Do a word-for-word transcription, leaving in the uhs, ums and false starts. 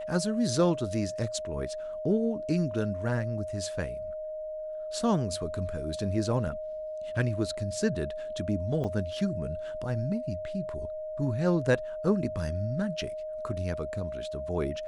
As a result of these exploits, all England rang with his fame. Songs were composed in his honor, and he was considered to be more than human by many people who held that only by magic could he have accomplished a voyage